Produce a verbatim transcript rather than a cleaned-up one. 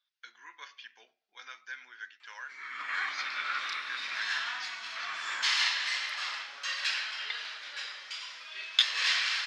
A group of people, one of them with a guitar.